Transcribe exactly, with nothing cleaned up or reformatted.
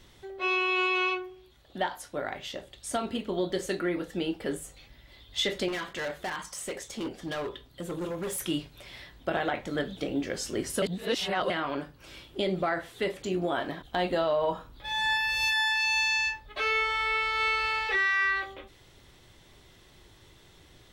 That's where I shift. Some people will disagree with me because shifting after a fast sixteenth note is a little risky, but I like to live dangerously. So down in bar fifty-one, I go.